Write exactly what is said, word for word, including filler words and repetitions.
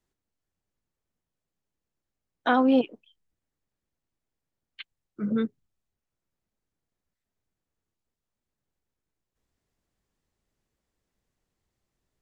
Ah oui. Mhm.